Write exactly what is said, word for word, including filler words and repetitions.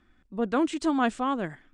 But don't you tell my father.